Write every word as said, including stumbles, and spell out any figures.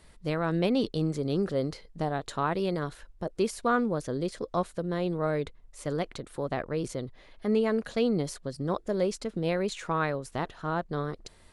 There are many inns in England that are tidy enough, but this one was a little off the main road, selected for that reason, and the uncleanness was not the least of Mary's trials that hard night.